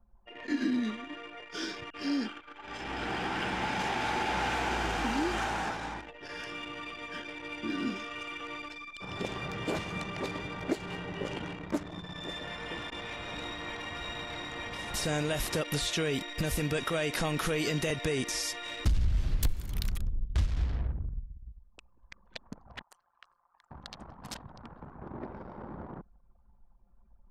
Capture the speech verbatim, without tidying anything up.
Turn left up the street, nothing but grey concrete and dead beats.